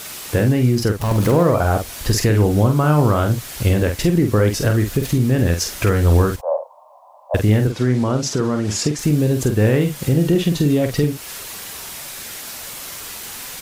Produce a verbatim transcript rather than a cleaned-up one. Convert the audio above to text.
Then they use their Pomodoro app to schedule one mile run and activity breaks every fifty minutes during the workday. At the end of three months, they're running sixty minutes a day in addition to the activity.